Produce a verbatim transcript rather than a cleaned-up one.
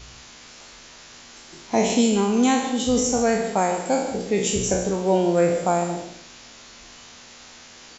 Афина, у меня отключился Wi-Fi. Как подключиться к другому Wi-Fi?